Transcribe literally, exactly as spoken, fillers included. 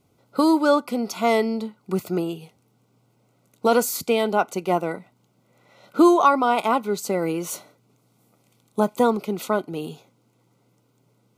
Who will contend with me? Let us stand up together. Who are my adversaries? Let them confront me.